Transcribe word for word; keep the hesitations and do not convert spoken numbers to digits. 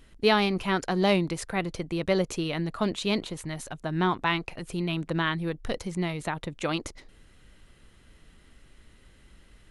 The iron count alone discredited the ability and the conscientiousness of the mountebank, as he named the man who had put his nose out of joint.